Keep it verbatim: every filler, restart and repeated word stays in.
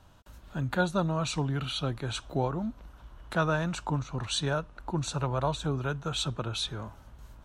En cas de no assolir-se aquest quòrum, cada ens consorciat conservarà el seu dret de separació.